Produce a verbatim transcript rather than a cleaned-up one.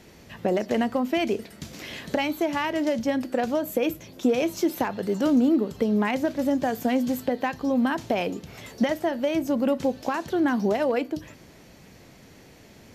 Vale a pena conferir. Para encerrar, eu já adianto para vocês que este sábado e domingo tem mais apresentações do espetáculo Má Pele. Dessa vez, o grupo quatro na Rua é oito